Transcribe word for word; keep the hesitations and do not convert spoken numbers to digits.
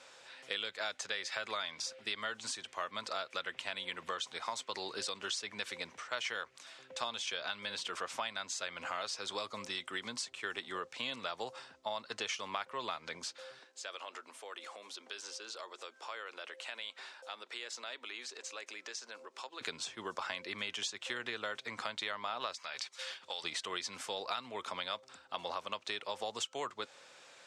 A look at today's headlines. The emergency department at Letterkenny University Hospital is under significant pressure. Taoiseach and Minister for Finance Simon Harris has welcomed the agreement secured at European level on additional macro landings. seven hundred forty homes and businesses are without power in Letterkenny, and the P S N I believes it's likely dissident Republicans who were behind a major security alert in County Armagh last night. All these stories in full and more coming up, and we'll have an update of all the sport with